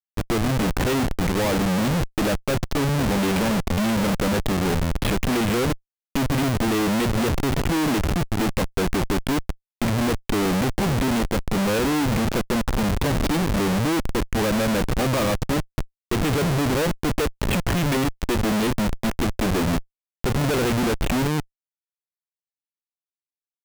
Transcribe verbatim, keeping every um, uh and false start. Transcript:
de créer ce droit à l'oubli, c'est la façon dont les gens utilisent Internet aujourd'hui. Surtout les jeunes qui utilisent les médias sociaux, les sites de partage de photos, ils y mettent beaucoup de données personnelles, d'une certaine façon sensibles, d'autres pourraient même être embarrassants, et ces jeunes voudraient peut-être supprimer ces données d'ici quelques années. Cette nouvelle régulation